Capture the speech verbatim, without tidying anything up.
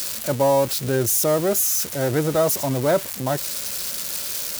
about this service, uh, visit us on the web.